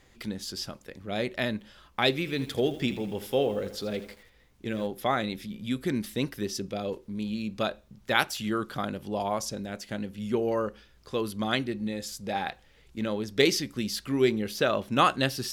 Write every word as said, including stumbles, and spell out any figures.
to something, right? And I've even told people before, it's like, you know, fine, if you, you can think this about me, but that's your kind of loss, and that's kind of your closed-mindedness that, you know, is basically screwing yourself, not necessarily